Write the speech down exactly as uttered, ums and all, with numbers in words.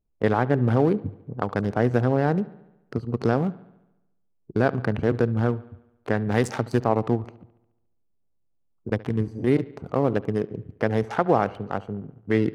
العجل مهوي، او كانت عايزة هوا يعني، تظبط الهوا. لا، ما كانش هيفضل مهوي، كان هيسحب زيت على طول. لكن الزيت اه لكن كان هيسحبه عشان عشان بي